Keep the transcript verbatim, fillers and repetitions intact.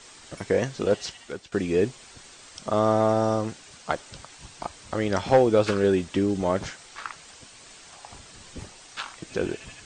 Okay, so that's that's pretty good. Um, I I mean a hoe doesn't really do much. It does it.